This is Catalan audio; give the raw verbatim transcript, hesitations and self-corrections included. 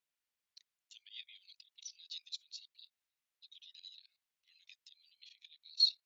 També hi havia un altre personatge indispensable, la cotilla negra, però en aquest tema no m'hi ficaré pas.